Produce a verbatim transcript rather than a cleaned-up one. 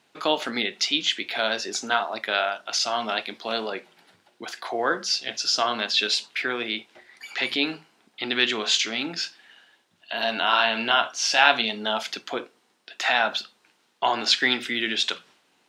difficult for me to teach because it's not like a, a song that I can play like with chords. It's a song that's just purely picking individual strings, and I am not savvy enough to put the tabs on the screen for you to just to